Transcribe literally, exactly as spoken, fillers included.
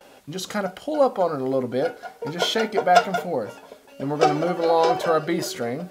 And just kind of pull up on it a little bit and just shake it back and forth. Then we're going to move along to our B string.